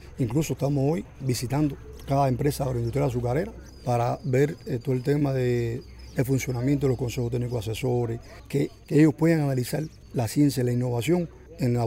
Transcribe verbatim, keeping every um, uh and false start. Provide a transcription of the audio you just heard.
Incluso estamos hoy visitando cada empresa agroindustrial azucarera para ver eh, todo el tema de el funcionamiento de los consejos técnicos asesores, que, que ellos puedan analizar la ciencia y la innovación en la